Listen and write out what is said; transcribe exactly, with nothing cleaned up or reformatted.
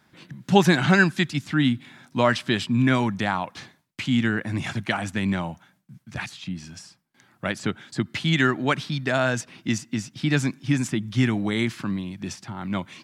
Pulls in one hundred fifty-three large fish, no doubt. Peter and the other guys, they know that's Jesus, right? So, so Peter, what he does is, is he doesn't he doesn't say, get away from me this time. No,